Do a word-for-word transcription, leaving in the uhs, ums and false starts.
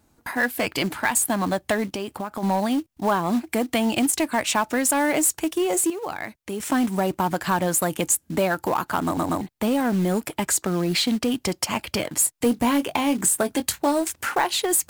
Perfect. Impress them on the third date guacamole? Well, good thing Instacart shoppers are as picky as you are. They find ripe avocados like it's their guacamole. They are milk expiration date detectives. They bag eggs like the twelve precious